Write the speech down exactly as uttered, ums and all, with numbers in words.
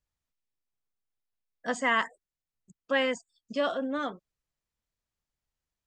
O sea, pues yo no.